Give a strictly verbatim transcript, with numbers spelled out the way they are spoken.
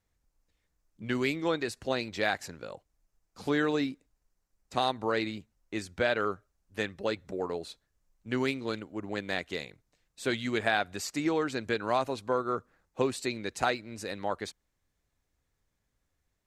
New England is playing Jacksonville. Clearly, Tom Brady is better than Blake Bortles. New England would win that game. So you would have the Steelers and Ben Roethlisberger hosting the Titans and Marcus